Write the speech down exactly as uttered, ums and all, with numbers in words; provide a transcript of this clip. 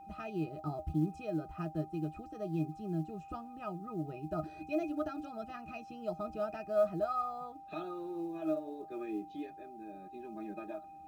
他也呃凭借了他的这个出色的演技呢，就双料入围的。今天在节目当中，我们非常开心有黄九耀大哥 ，Hello，Hello，Hello， 各位 T F M 的听众朋友，大家好。